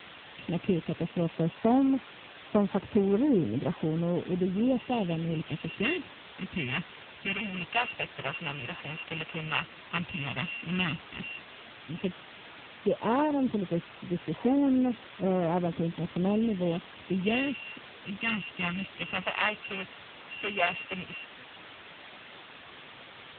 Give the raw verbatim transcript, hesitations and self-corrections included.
naturkatastrofer som, som faktorer i migration, och, och det ges även olika förslag till hur de olika aspekter av sån migration skulle kunna hanteras och mötas. Så det är en politisk diskussion eh, även på internationell nivå. Det görs ganska mycket, framför allt så, så görs det